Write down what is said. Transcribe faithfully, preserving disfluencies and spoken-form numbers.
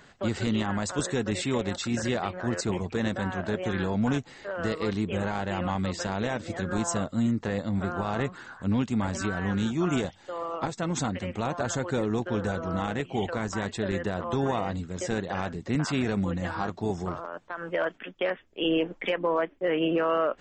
Evhenia a mai spus că, deși o decizie a Curții Europene pentru Drepturile Omului de eliberare a mamei sale ar fi trebuit să intre în vigoare în ultima zi a lunii iulie, asta nu s-a întâmplat, așa că locul de adunare, cu ocazia celei de-a doua aniversări a detenției, rămâne Harkovul.